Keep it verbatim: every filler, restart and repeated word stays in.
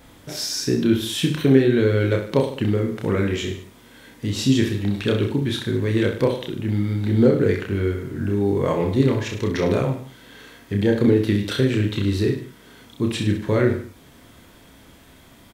C'est de supprimer le, la porte du meuble pour l'alléger. Et ici j'ai fait d'une pierre deux coups puisque vous voyez la porte du, du meuble avec le, le haut arrondi, là, en chapeau de gendarme. Et bien comme elle était vitrée, je l'ai utilisée au-dessus du poêle.